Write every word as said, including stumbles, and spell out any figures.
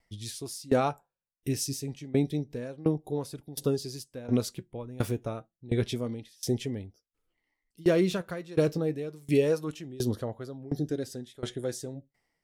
de dissociar esse sentimento interno com as circunstâncias externas que podem afetar negativamente esse sentimento. E aí já cai direto na ideia do viés do otimismo, que é uma coisa muito interessante, que eu acho que vai ser um